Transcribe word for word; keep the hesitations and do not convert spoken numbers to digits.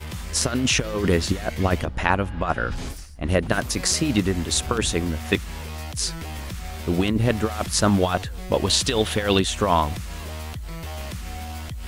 Sun showed as yet like a pat of butter, and had not succeeded in dispersing the thick clouds. The wind had dropped somewhat, but was still fairly strong.